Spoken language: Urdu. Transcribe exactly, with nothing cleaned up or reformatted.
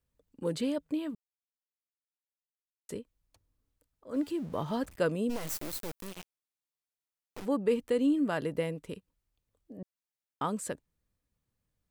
مجھے اپنے سے ان کی بہت کمی محسوس ہوتی ہے۔ وہ بہترین والدین تھے، مانگ سکتے